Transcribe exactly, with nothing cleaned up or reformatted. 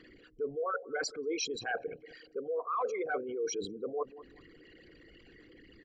the more respiration is happening. The more algae you have in the oceans, the more